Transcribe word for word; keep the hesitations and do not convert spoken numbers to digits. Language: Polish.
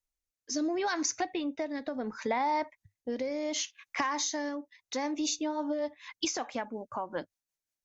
Zamówiłam w sklepie internetowym chleb, ryż, kaszę, dżem wiśniowy i sok jabłkowy.